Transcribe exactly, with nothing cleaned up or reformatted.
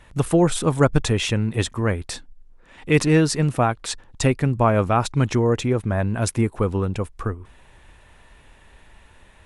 The force of repetition is great. It is, in fact, taken by a vast majority of men as the equivalent of proof.